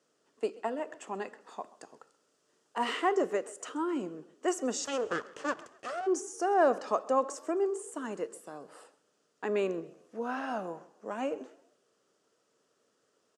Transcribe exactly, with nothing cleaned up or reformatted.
The electronic hot dog. Ahead of its time, this machine that cut and served hot dogs from inside itself. I mean, whoa, right?